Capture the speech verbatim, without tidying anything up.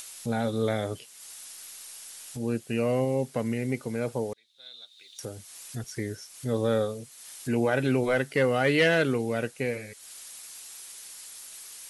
La la Uy, yo, para mí, mi comida favorita es la pizza. Así es. O sea, lugar, lugar que vaya, lugar que,